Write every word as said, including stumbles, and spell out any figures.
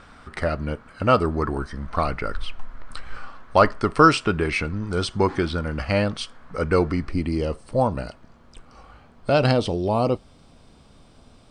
cabinet, and other woodworking projects. Like the first edition, this book is an enhanced Adobe P D F format. That has a lot of